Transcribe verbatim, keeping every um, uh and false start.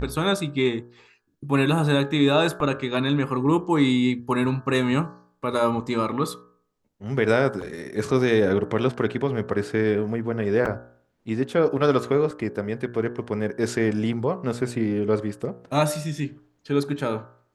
personas y que ponerlos a hacer actividades para que gane el mejor grupo y poner un premio para motivarlos. Mm, ¿Verdad? Eh, Esto de agruparlos por equipos me parece muy buena idea. Y de hecho, uno de los juegos que también te podría proponer es el Limbo. No sé si lo has visto. Ah, sí, sí, sí, sí lo he escuchado.